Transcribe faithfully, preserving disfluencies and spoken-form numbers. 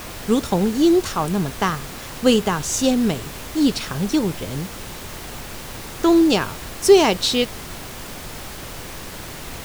如同樱桃那么大，味道鲜美，异常诱人。冬鸟最爱吃